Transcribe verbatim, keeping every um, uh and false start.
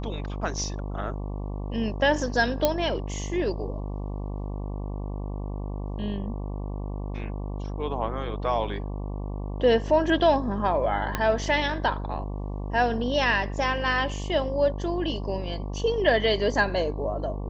洞探险。嗯，但是咱们冬天有去过。嗯嗯，说的好像有道理。对，风之洞很好玩，还有山羊岛，还有尼亚加拉漩涡州立公园，听着这就像美国的。